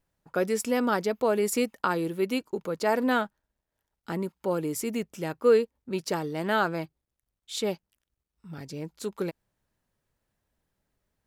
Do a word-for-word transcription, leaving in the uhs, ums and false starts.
म्हाका दिसलें म्हाजे पॉलिसींत आयुर्वेदीक उपचार ना आनी पॉलिसी दितल्याकय विचारलें ना हावें. शे, म्हाजेंच चुकलें.